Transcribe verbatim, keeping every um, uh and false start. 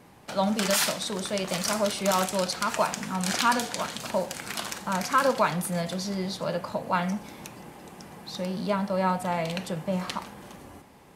隆鼻的手术，所以等一下会需要做插管。然后我们插的管口，啊、呃，插的管子呢就是所谓的口弯，所以一样都要再准备好。